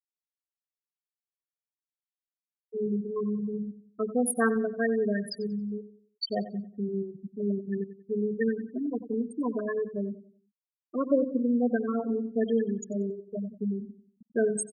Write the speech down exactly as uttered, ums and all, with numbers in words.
Fakat sen daha iyi versiyonunu şey yapmışsın, konuşmadan ama konuşmadan da o da filmde daha iyi sarıyor mesela. Göz